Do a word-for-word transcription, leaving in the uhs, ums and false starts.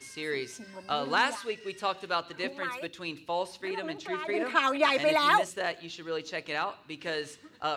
series. Uh, last week we talked about the difference between false freedom and true freedom. And if you missed that, you should really check it out because uh,